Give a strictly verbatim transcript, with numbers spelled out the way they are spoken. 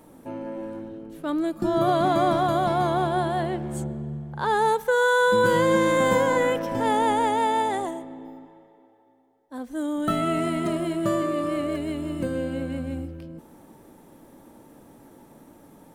From the courts of the wicked, of the wicked.